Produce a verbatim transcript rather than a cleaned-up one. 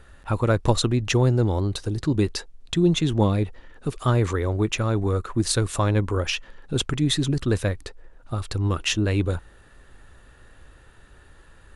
How could I possibly join them on to the little bit, two inches wide, of ivory on which I work with so fine a brush as produces little effect after much labour?